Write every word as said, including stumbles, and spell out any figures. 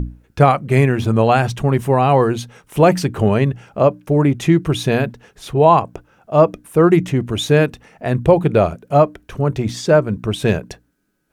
Top gainers in the last twenty-four hours, Flexicoin up forty-two percent, Swap up thirty-two percent, and Polkadot up twenty-seven percent.